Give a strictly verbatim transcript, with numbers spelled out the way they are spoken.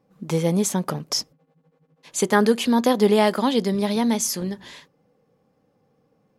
des années cinquante. C'est un documentaire de Léa Grange et de Myriam Hassoun,